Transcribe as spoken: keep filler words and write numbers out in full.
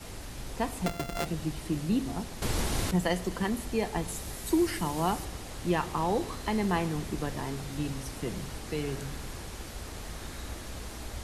Das hätte ich eigentlich viel lieber. Das heißt, du kannst dir als Zuschauer ja auch eine Meinung über deinen Lebensfilm bilden.